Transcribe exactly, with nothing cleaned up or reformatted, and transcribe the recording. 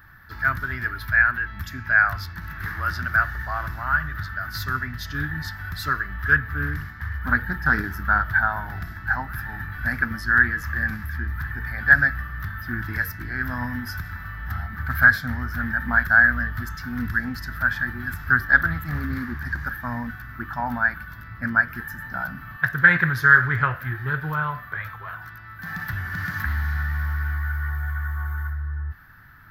The company that was founded in two thousand. It wasn't about the bottom line. It was about serving students, serving good food. What I could tell you is about how helpful Bank of Missouri has been through the pandemic, through the S B A loans, um, the professionalism that Mike Ireland and his team brings to Fresh Ideas. If there's ever anything we need, we pick up the phone, we call Mike, and Mike gets it done. At the Bank of Missouri, we help you live well, bank well.